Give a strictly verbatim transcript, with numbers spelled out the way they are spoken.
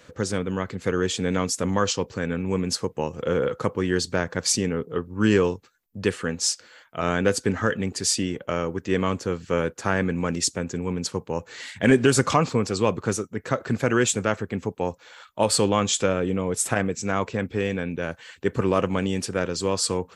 president of the Moroccan Federation, announced a Marshall Plan on women's football uh, a couple of years back, I've seen a, a real difference. Uh, and that's been heartening to see uh, with the amount of uh, time and money spent in women's football. And it, there's a confluence as well, because the Confederation of African Football also launched, uh, you know, It's Time, It's Now campaign, and uh, they put a lot of money into that as well. So